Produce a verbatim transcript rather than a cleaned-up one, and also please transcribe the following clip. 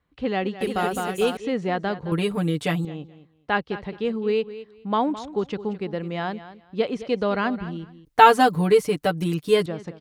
کھلاڑی کے پاس ایک سے زیادہ گھوڑے ہونے چاہئیں تاکہ تھکے ہوئے ماؤنٹس کو چکوں کے درمیان یا اس کے دوران بھی تازہ گھوڑے سے تبدیل کیا جا سکے۔